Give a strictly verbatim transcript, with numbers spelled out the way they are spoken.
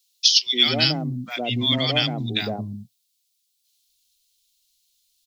جویانم و بیمارانم بودم.